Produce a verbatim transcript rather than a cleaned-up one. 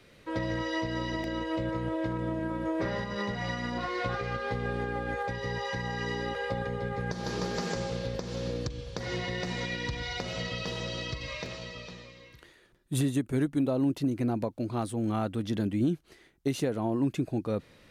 Ji ji peru punda lungtin ikena ba kongkha so nga do jidan dui Asia rang lungtin khong ka